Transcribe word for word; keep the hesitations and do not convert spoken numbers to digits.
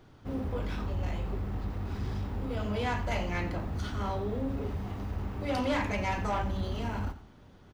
กูควรทำไงกูยังไม่อยากแต่งงานกับเขากูยังไม่อยากแต่งงานตอนนี้อ่ะ